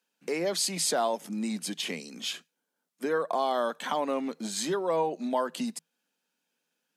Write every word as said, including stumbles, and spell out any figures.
A F C South needs a change. There are, count them, zero marquee teams